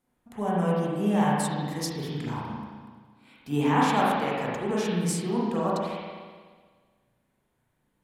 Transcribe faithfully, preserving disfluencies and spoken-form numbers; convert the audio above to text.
Papua-Neuguinea zum christlichen Glauben. Die Herrschaft der katholischen Mission dort